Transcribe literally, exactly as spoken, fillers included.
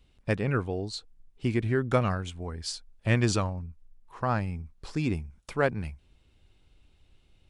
At intervals, he could hear Gunnar's voice and his own, crying, pleading, threatening.